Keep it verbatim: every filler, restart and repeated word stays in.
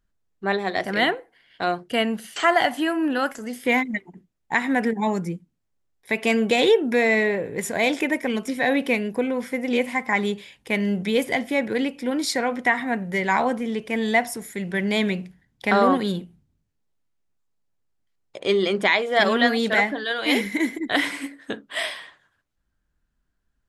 مالها الاسئله؟ تمام. اه. كان في حلقة فيهم اللي هو تضيف فيها احمد العوضي، فكان جايب آه، سؤال كده كان لطيف قوي، كان كله فضل يضحك عليه. كان بيسأل فيها بيقولك لون الشراب بتاع احمد العوضي اللي كان لابسه في البرنامج كان لونه اه. ايه؟ ال... انت عايزه كان اقول لونه انا ايه الشراب كان بقى؟ لونه ايه؟